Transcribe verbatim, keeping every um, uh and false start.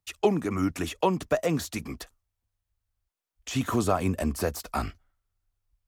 ungemütlich und beängstigend.« Chico sah ihn entsetzt an.